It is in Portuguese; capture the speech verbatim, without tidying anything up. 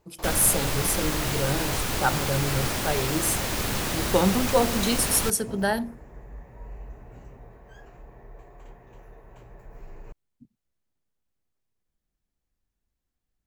que está sendo ser imigrante, que está morando em outro país. Me conta um pouco disso, se você puder.